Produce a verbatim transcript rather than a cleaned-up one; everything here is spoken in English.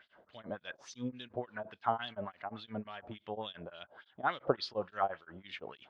appointment that seemed important at the time, and like I'm zooming by people, and uh, I'm a pretty slow driver usually,